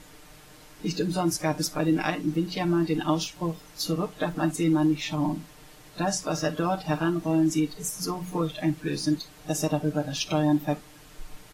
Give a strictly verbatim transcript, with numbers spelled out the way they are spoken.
Nicht umsonst gab es bei den alten Windjammern den Ausspruch, zurück darf mein Seemann nicht schauen. Das, was er dort heranrollen sieht, ist so furchteinflößend, dass er darüber das Steuern ver